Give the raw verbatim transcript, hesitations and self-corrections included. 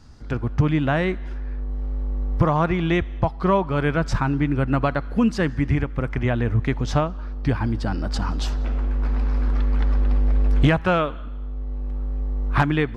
को टोलीलाई प्रहरीले पक्राउ गरेर छानबिन गर्नबाट कुन चाहिँ विधि र प्रक्रियाले रोकेको छ त्यो हामी जान्न चाहन्छौँ। या त हामीले